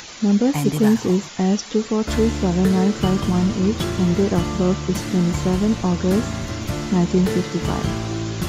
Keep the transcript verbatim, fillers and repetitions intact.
Number sequence is S two four three seven nine five one H and date of birth is twenty-seventh August nineteen fifty-five.